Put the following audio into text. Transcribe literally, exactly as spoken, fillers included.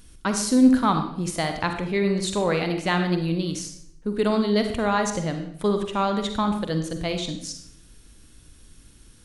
"I soon come," he said, after hearing the story and examining Eunice, who could only lift her eyes to him, full of childish confidence and patience.